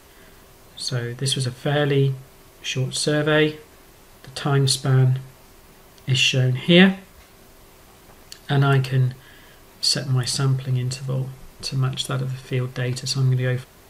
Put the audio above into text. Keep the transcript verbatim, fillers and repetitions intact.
So this was a fairly short survey. The time span is shown here, and I can set my sampling interval to match that of the field data. So I'm going to go